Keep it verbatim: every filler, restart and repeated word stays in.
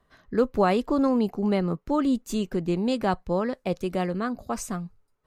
Le poids économique ou même politique des mégapoles est également croissant.